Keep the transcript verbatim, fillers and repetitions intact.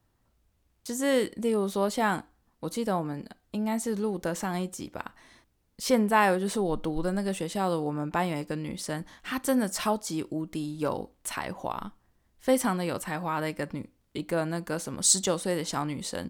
就是例如说像我记得我们应该是录的上一集吧，现在就是我读的那个学校的我们班有一个女生，她真的超级无敌有才华，非常的有才华的一个女一个那个什么十九岁的小女生，